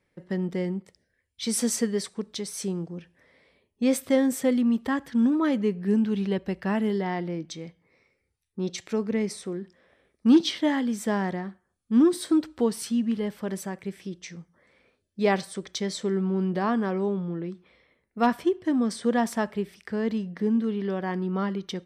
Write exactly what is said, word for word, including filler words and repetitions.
independent și să se descurce singur. Este însă limitat numai de gândurile pe care le alege. Nici progresul, nici realizarea nu sunt posibile fără sacrificiu, iar succesul mundan al omului va fi pe măsura sacrificării gândurilor animalice